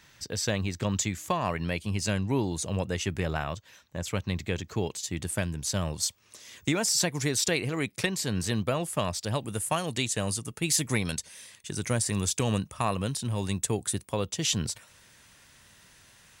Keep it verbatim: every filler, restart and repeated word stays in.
are saying he's gone too far in making his own rules on what they should be allowed. They're threatening to go to court to defend themselves. The U S Secretary of State Hillary Clinton's in Belfast to help with the final details of the peace agreement. She's addressing the Stormont Parliament and holding talks with politicians.